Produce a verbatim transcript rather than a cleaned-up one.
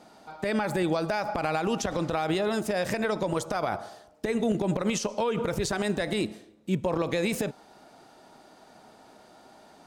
Temas de igualdad para la lucha contra la violencia de género como estaba. Tengo un compromiso hoy precisamente aquí y por lo que dice